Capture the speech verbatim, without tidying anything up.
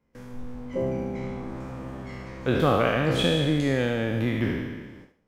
Het waren die, die